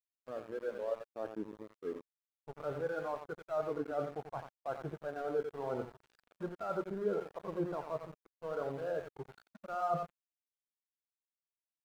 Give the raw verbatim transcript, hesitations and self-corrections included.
Prazer é nosso estar aqui com vocês. O prazer é nosso, deputado. Obrigado por participar aqui do painel eletrônico. Deputado, eu queria aproveitar o fato de que o senhor é um médico para